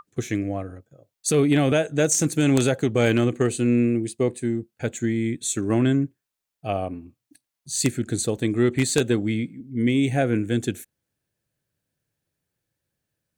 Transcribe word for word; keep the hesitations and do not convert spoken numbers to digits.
pushing water uphill. So, you know, that, that sentiment was echoed by another person we spoke to, Petri Suronen, um, Seafood Consulting Group. He said that we may have invented